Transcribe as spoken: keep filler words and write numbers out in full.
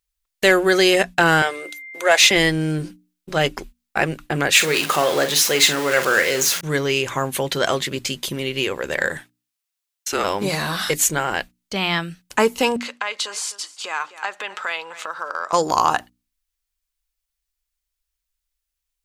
they're really um, Russian, like, I'm I'm not sure what you call it, legislation or whatever, is really harmful to the L G B T community over there. So yeah, it's not. Damn. I think I just, yeah, I've been praying for her a lot.